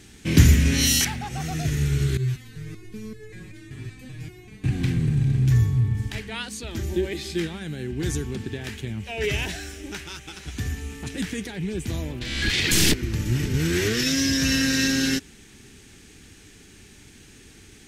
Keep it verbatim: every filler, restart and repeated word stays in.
I got some, boys. Dude, dude, I am a wizard with the dad cam. Oh, yeah? I think I missed all of it.